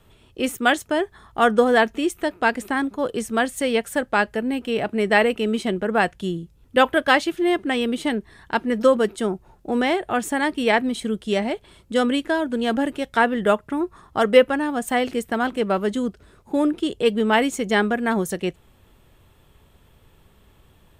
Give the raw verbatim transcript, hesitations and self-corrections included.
इस मर्ज पर और दो हज़ार तीस तक पाकिस्तान को इस मर्ज से यकसर पाक करने के अपने दायरे के मिशन पर बात की। डॉक्टर काशिफ ने अपना ये मिशन अपने दो बच्चों उमैर और सना की याद में शुरू किया है, जो अमेरिका और दुनिया भर के काबिल डॉक्टरों और बेपनाह वसाइल के इस्तेमाल के बावजूद खून की एक बीमारी से जानबर ना हो सके।